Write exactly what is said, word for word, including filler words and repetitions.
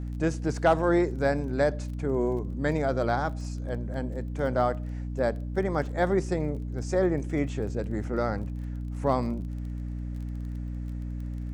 This discovery then led to many other labs, and, and it turned out that pretty much everything, the salient features that we've learned from